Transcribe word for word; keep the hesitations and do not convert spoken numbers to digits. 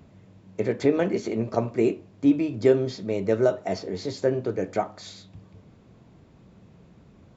If the treatment is incomplete, T B germs may develop as resistance to the drugs.